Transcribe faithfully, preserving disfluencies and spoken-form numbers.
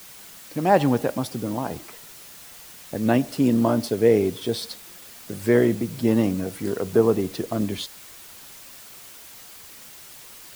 You can imagine what that must have been like. At nineteen months of age, just the very beginning of your ability to understand.